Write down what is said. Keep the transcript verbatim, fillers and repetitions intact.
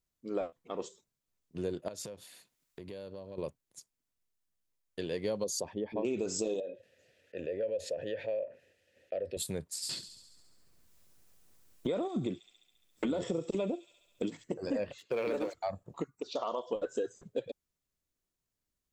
لا، ارسطو. للأسف إجابة غلط. الإجابة الصحيحة ليه ده؟ ازاي يعني؟ الإجابة الصحيحة أرتوسنيتس. يا راجل، في الاخر طلع ده. في الآخر لا، انا مش عارفه. كنتش اعرفه اساسا.